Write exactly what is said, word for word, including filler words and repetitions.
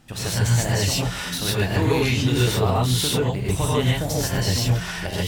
Sur cette installation, sur l'origine de ce drame, selon les premières constatations, la